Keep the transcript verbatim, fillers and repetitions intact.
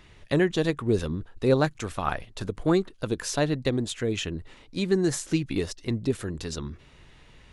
Energetic rhythm, they electrify to the point of excited demonstration even the sleepiest indifferentism.